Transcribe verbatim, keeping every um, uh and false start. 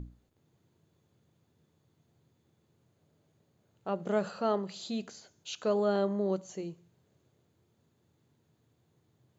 абрахам хикс шкала эмоций